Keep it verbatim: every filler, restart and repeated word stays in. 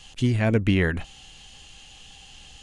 He had a beard.